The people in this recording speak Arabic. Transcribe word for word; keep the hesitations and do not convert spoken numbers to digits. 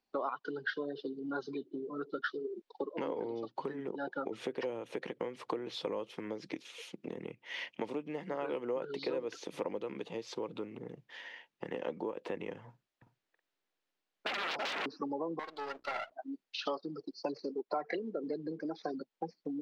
لو قعدت لك شوية في المسجد وقريت لك شوية قرآن وكل والفكرة فكرة كمان في كل الصلوات في المسجد يعني المفروض إن إحنا أغلب الوقت كده، بس في رمضان بتحس برضه إن يعني أجواء تانية. في رمضان برضه أنت يعني الشياطين بتتسلسل وبتاع الكلام ده بجد، أنت نفسك بتحس